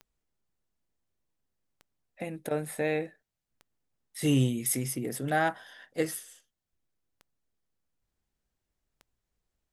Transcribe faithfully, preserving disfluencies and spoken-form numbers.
Entonces, sí, sí, sí, es una, es,